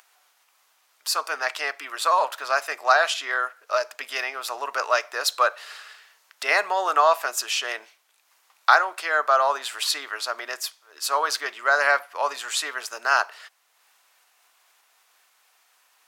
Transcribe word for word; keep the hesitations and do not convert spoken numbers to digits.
something that can't be resolved, because I think last year at the beginning it was a little bit like this. But Dan Mullen offenses, Shane, I don't care about all these receivers. I mean, it's it's always good. You'd rather have all these receivers than not.